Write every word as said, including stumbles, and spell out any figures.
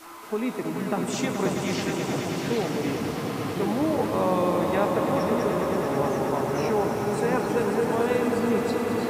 Політику там ще простіше, ніж в тому. Тому е, я також хочу звернути вашу увагу, що це все не має різниці.